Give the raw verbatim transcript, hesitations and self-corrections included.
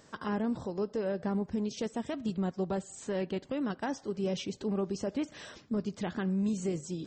არა მხოლოდ გამოფენის შესახებ დიდ მადლობას გეტყვი მაკა სტუდიაში სტუმრობისათვის. მოდით რახან მიზეზი